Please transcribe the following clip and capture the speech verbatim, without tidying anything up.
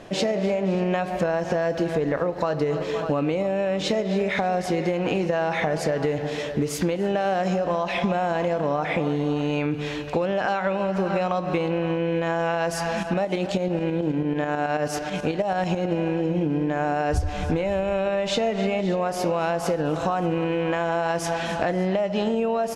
شر النفاثات في العقد ومن شر حاسد إذا حسد بسم الله الرحمن الرحيم قل أعوذ برب الناس ملك الناس إله الناس من شر الوسواس الخناس الذي يوسوس